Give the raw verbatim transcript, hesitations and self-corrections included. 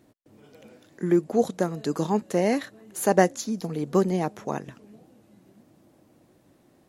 Le gourdin de grand air s'abattit dans les bonnets à poil.